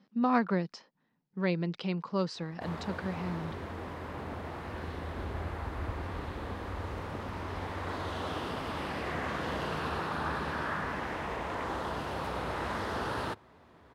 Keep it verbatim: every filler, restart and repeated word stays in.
Margaret. Raymond came closer and took her hand.